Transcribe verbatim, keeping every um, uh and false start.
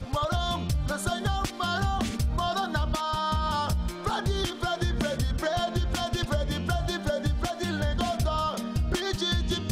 Moron, the Senor Moron, Moron Nama. Freddy, Freddy, Freddy, Freddy, Freddy, Freddy, Freddy, Freddy, Freddy, Lego.